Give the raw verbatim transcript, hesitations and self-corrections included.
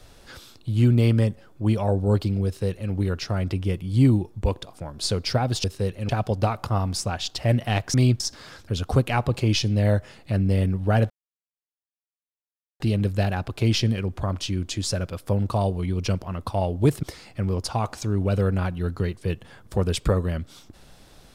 You name it, we are working with it, and we are trying to get you booked for them. So Travis with it and chapel.com slash 10x meets. There's a quick application there, and then right at the end of that application, it'll prompt you to set up a phone call where you'll jump on a call with me, and we'll talk through whether or not you're a great fit for this program.